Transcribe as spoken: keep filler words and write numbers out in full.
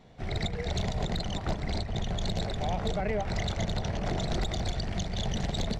Abajo, acá arriba.